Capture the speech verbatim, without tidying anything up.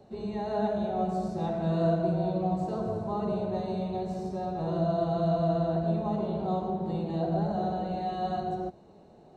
الرياح والسحاب المسخر بين السماء والأرض لآيات